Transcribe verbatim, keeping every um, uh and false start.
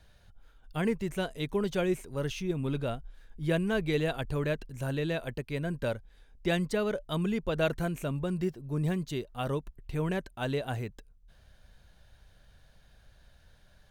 आणि तिचा एकोणचाळीस वर्षीय मुलगा यांना गेल्या आठवड्यात झालेल्या अटकेनंतर त्यांच्यावर अंमली पदार्थांसंबंधित गुन्ह्यांचे आरोप ठेवण्यात आले आहेत.